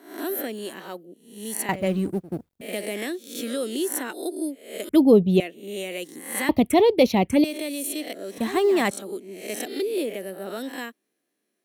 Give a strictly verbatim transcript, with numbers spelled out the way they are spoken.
kamfani a hagu mita ɗari uku. Daga nan kilomita uku da ɗigo biyar ne ya rage. Za ka tarar da shataletale sai ka ɗauki hanya ta huɗu da ta ɓulle daga gabanka.